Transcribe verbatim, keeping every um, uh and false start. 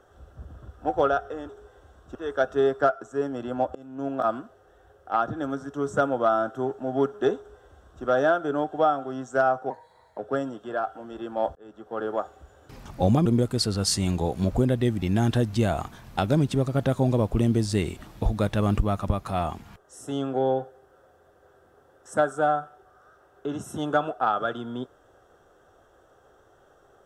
mukola kiteekateeka z'emirimu ennungamu ate ne muzituusa mu bantu mu budde kibayambe n'okubanguyizaako okwenyigira mu mirimo egikolebwa. Omwami wa Kesoza Singo Mukwenda David Nantajja agambye kibakakatako nga bakulembeze okugatta abantu ba Kabaka. Singo saza erisingamu abalimi